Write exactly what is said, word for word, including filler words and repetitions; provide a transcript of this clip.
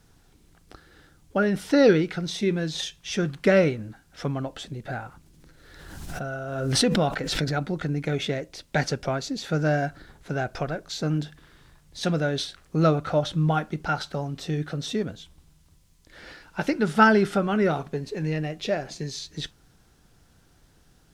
Well, in theory, consumers should gain from monopoly power. Uh, the supermarkets, for example, can negotiate better prices for their for their products, and some of those lower costs might be passed on to consumers. I think the value for money argument in the N H S is is